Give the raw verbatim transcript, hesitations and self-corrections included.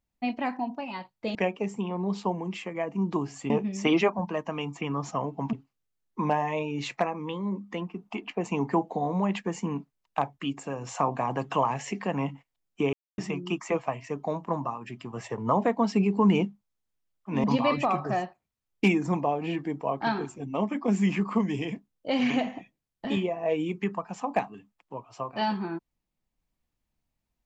Nem pra acompanhar. Tem... Pior que assim, eu não sou muito chegada em doce. Uhum. Seja completamente sem noção, mas pra mim tem que ter, tipo assim, o que eu como é tipo assim, a pizza salgada clássica, né? E aí, assim, uhum. o que, que você faz? Você compra um balde que você não vai conseguir comer, né? De um pipoca. Você... Isso, um balde de pipoca ah. que você não vai conseguir comer. E aí, pipoca salgada. Pipoca salgada. Uhum.